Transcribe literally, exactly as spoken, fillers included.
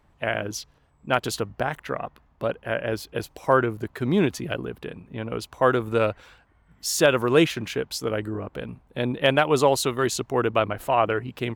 as not just a backdrop, but as as part of the community I lived in, you know, as part of the set of relationships that I grew up in. And and that was also very supported by my father. He came